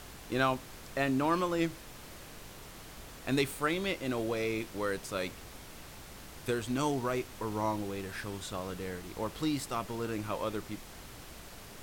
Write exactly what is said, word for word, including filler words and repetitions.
you know, and normally, and they frame it in a way where it's like, there's no right or wrong way to show solidarity, or please stop belittling how other people